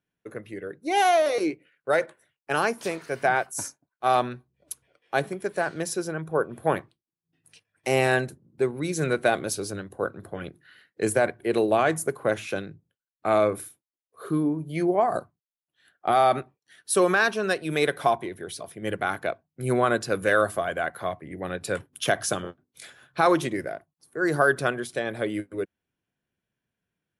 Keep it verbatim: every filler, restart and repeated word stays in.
computer. Yay! Right? And I think that that's, um, I think that that misses an important point. And the reason that that misses an important point is that it elides the question of who you are. Um, so imagine that you made a copy of yourself. You made a backup. You wanted to verify that copy. You wanted to check some. How would you do that? It's very hard to understand how you would